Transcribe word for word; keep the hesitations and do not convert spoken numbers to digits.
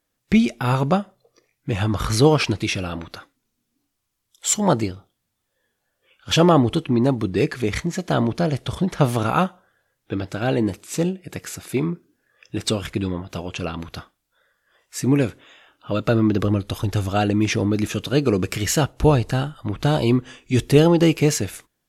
פי ארבע מהמחזור השנתי של העמותה. סכום אדיר. רשם העמותות מינה בודק והכניס את העמותה לתוכנית הבראה במטרה לנצל את הכספים לצורך קידום המטרות של העמותה. שימו לב, הרבה פעמים מדברים על תוכנית הבראה למי שעומד לפשוט רגל או בקריסה. פה הייתה עמותה עם יותר מדי כסף.